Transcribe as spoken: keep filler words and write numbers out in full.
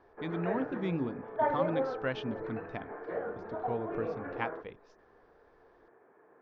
In the north of England, a common expression of contempt is to call a person cat-faced.